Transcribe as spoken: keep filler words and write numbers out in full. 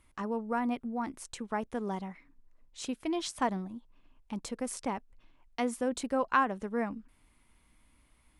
I will run at once to write the letter." She finished suddenly and took a step as though to go out of the room.